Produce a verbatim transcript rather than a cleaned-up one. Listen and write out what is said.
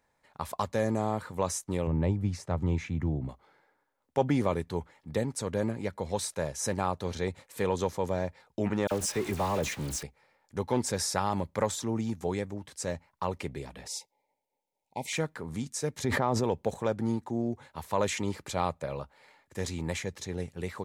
a v Aténách vlastnil nejvýstavnější dům. Pobývali tu den co den jako hosté senátoři, filozofové, umělci i válečníci, dokonce sám proslulý vojevůdce Alkybiades. Avšak více přicházelo pochlebníků a falešných přátel, kteří nešetřili lichotivě.